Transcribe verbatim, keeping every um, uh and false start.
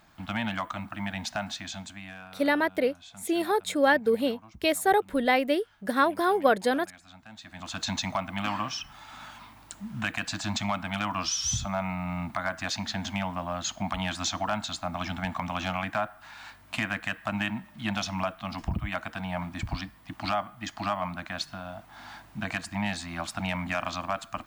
ଖିଲାମାତ୍ରେ ସିଂହ ଛୁଆ ଦୁହେଁ କେଶର ଫୁଲାଇ ଦେଇ ଘାଉଁ ଘାଉଁ ଗର୍ଜନ D'aquests set-cents cinquanta mil euros se n'han pagat ja cinc-cents mil de les companyies d'assegurances, tant de l'Ajuntament com de la Generalitat. Queda aquest pendent i ens ha semblat doncs, oportú, ja que teníem disposàvem d'aquests diners i els teníem ja reservats per